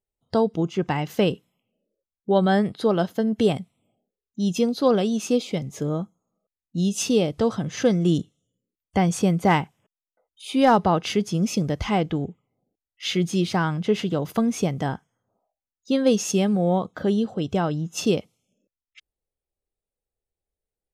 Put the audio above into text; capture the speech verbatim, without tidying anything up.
都不致白费。我们做了分辨，已经做了一些选择，一切都很顺利，但现在需要保持警醒的态度。实际上这是有风险的，因为邪魔可以毁掉一切。